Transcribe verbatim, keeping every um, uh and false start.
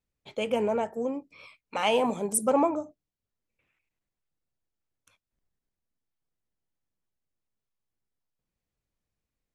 محتاجة ان انا اكون معايا مهندس برمجة.